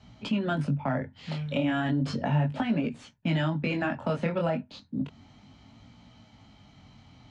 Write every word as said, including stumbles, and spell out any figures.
eighteen months apart, mm-hmm. and uh, playmates, you know, being that close. They were like